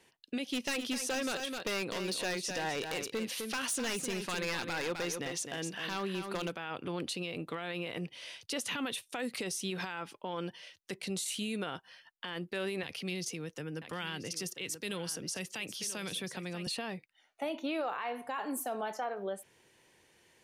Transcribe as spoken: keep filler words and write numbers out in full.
Mickey, thank you so much for being on the show today. It's been fascinating finding out about your business and how you've gone about launching it and growing it, and just how much focus you have on the consumer and building that community with them and the brand. It's just, it's been awesome. So thank you so much for coming on the show. Thank you. I've gotten so much out of listening.